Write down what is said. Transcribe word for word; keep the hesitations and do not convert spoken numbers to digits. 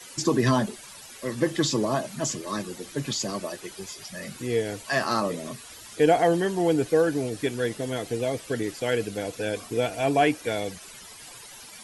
still behind it. Or Victor Saliva, not Saliva, but Victor Salva, I think was his name. Yeah. I, I don't know. And I remember when the third one was getting ready to come out, because I was pretty excited about that. Because I, I like uh,